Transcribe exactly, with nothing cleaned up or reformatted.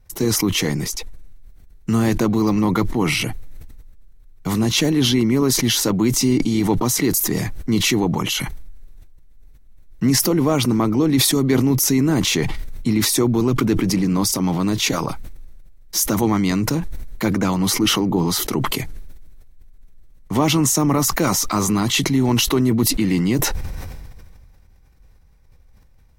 чистая случайность. Но это было много позже. Вначале же имелось лишь событие и его последствия, ничего больше. Не столь важно, могло ли все обернуться иначе, или все было предопределено с самого начала, с того момента, когда он услышал голос в трубке. Важен сам рассказ, а значит ли он что-нибудь или нет.